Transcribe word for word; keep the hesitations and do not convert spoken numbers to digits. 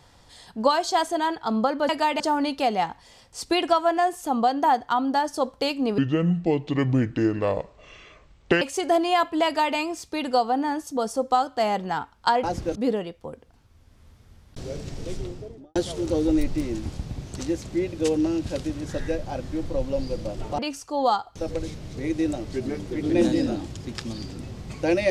गोय शासनान अंमलबजावणी गाड्या छावणी केल्या। स्पीड गव्हर्नन्स संबंधात आमदार सोपटेक निवेदन पत्र भेटेला। टॅक्सी धनी आपल्या गाड्यांक स्पीड गव्हर्नन्स बसोवपाक तयार ना। Bureau report. March two thousand eighteen जे स्पीड गव्हर्नन्स खातीर जे सध्या आरटीओ प्रॉब्लेम करता। गोवा वेग दिना फिटनेस दिना ताणे